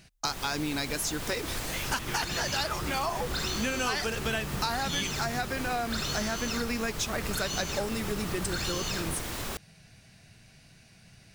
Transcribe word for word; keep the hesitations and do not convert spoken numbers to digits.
I, I mean, I guess you're famous. I don't know. No, no, no. I, but but I I haven't I haven't um I haven't really like tried because I've I've only really been to the Philippines